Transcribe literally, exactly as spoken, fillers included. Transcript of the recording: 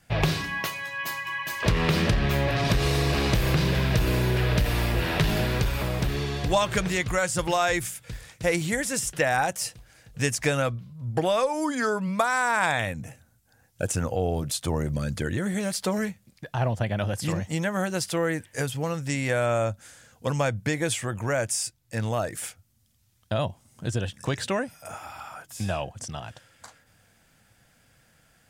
Welcome to The Aggressive Life. Hey, here's a stat that's going to blow your mind. That's an old story of mine, Dirty. You ever hear that story? I don't think I know that story. You, you never heard that story? It was one of the uh, one of my biggest regrets in life. Oh, is it a quick story? Uh, it's, no, it's not.